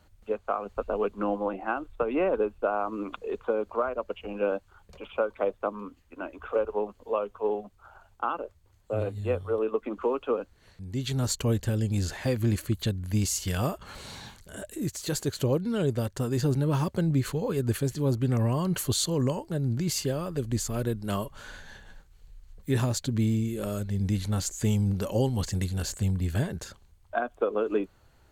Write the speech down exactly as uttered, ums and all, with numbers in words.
guest artists that they would normally have. So yeah, there's um, it's a great opportunity to, to showcase some you know incredible local artists. So yeah. yeah, really looking forward to it. Indigenous storytelling is heavily featured this year. Uh, it's just extraordinary that uh, this has never happened before. Yet the festival has been around for so long, and this year they've decided now it has to be uh, an Indigenous themed, almost Indigenous themed event. Absolutely.